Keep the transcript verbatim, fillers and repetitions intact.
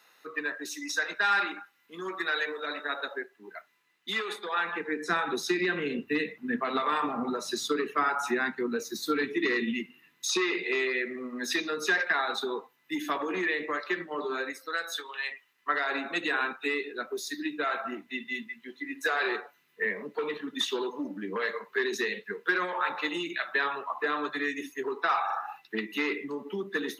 in ordine ai presidi sanitari, in ordine alle modalità d'apertura. Io sto anche pensando seriamente, ne parlavamo con l'assessore Fazzi e anche con l'assessore Tirelli, se, ehm, se non sia il caso di favorire in qualche modo la ristorazione, magari mediante la possibilità di, di, di, di utilizzare eh, un po' di più di suolo pubblico, ecco, per esempio. Però anche lì abbiamo, abbiamo delle difficoltà, perché non tutte le strutture